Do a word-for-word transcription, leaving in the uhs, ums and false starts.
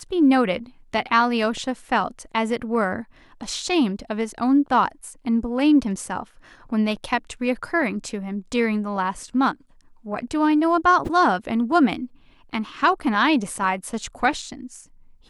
must be noted that Alyosha felt, as it were, ashamed of his own thoughts and blamed himself when they kept reoccurring to him during the last month. What do I know about love and woman, and how can I decide such questions?